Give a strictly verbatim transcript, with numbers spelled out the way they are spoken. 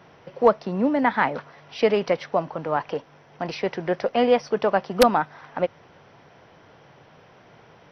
kuwa kinyume na hayo, sheria itachukua mkondo wake. Mwandishi wetu Doto Elias kutoka Kigoma ame